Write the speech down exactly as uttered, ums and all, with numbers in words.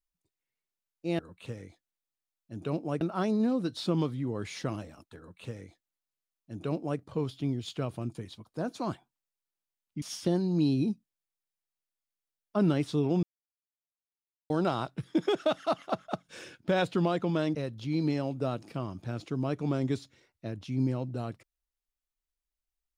And okay. And don't like, and I know that some of you are shy out there, okay? And don't like posting your stuff on Facebook. That's fine. You send me a nice little or not. Pastor Michael Mangus at gmail dot com. Pastor Michael Mangus at gmail dot com.